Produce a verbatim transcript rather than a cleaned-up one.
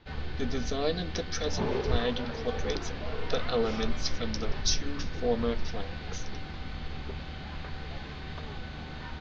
The design of the present flag incorporates the elements from the two former flags.